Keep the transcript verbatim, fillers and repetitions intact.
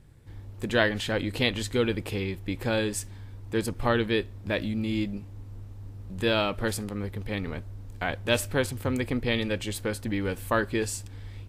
the Dragon Shout, you can't just go to the cave, because there's a part of it that you need the person from the companion with. Alright, that's the person from the companion that you're supposed to be with, Farkas.